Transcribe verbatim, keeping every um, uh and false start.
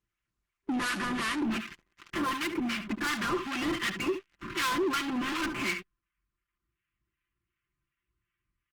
ਨਾਗਾਲੈਂਡ ਵਿੱਚ ਸਵਾਲਿਕ ਨੈਤਿਕਤਾ ਦਾ ਹੁਨਰ ਅਤੇ ਧਿਆਨ ਮਨਮੋਹਕ ਹੈ।